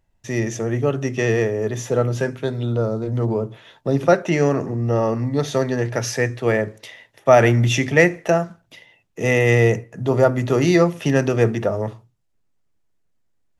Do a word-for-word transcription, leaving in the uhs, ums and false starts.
Sì, sono ricordi che resteranno sempre nel nel mio cuore. Ma infatti io ho un un mio sogno nel cassetto è fare in bicicletta, ehm, dove abito io fino a dove abitavo.